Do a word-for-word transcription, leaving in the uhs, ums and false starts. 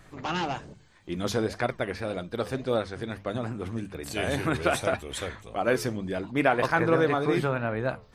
Para nada. Y no se descarta que sea delantero centro de la selección española en dos mil treinta. Sí, ¿eh? Sí, exacto, exacto. Para ese mundial. Mira, Alejandro de Madrid. De Navidad.